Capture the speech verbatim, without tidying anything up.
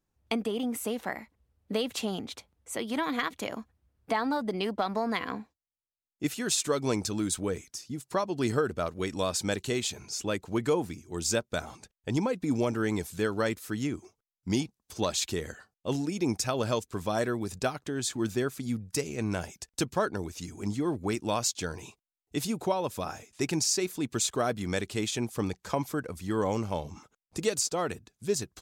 and dating safer. They've changed, so you don't have to. Download the new Bumble now. If you're struggling to lose weight, you've probably heard about weight loss medications like Wegovy or Zepbound, and you might be wondering if they're right for you. Meet PlushCare, a leading telehealth provider with doctors who are there for you day and night to partner with you in your weight loss journey. If you qualify, they can safely prescribe you medication from the comfort of your own home. To get started, visit